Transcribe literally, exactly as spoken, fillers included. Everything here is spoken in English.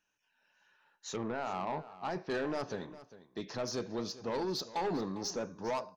So now I fear nothing, because it was those omens that brought